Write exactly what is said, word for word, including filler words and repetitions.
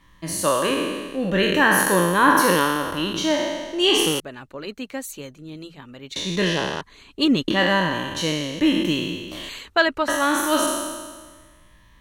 Soli u britansko nacionalno piće nije službena politika Sjedinjenih Američkih Država i nikada neće biti. Veleposlanstvo